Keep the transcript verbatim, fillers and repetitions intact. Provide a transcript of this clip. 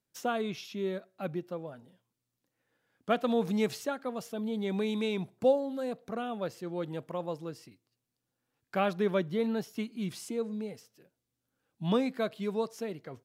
потрясающее обетование. Поэтому, вне всякого сомнения, мы имеем полное право сегодня провозгласить, каждый в отдельности и все вместе. Мы, как Его церковь,